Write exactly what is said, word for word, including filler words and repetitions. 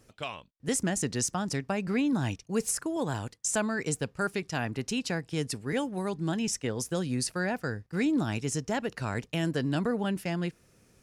This message is sponsored by Greenlight. With school out, summer is the perfect time to teach our kids real-world money skills they'll use forever. Greenlight is a debit card and the number one family